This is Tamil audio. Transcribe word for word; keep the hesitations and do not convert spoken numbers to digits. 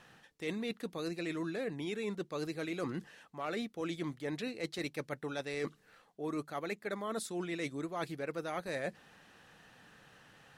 தென்மேற்கு பகுதிகளில் உள்ள நீரேந்து பகுதிகளிலும் மழை பொழியும் என்று எச்சரிக்கப்பட்டுள்ளது. ஒரு கவலைக்கிடமான சூழ்நிலை உருவாகி வருவதாக